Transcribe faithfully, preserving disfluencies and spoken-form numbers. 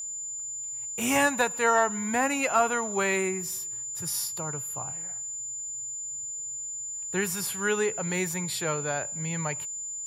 And that there are many other ways to start a fire. There's this really amazing show that me and my kids